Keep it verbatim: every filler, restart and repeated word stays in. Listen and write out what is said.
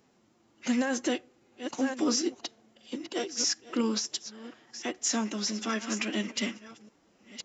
The Nasdaq Composite Index closed at seven thousand five hundred ten.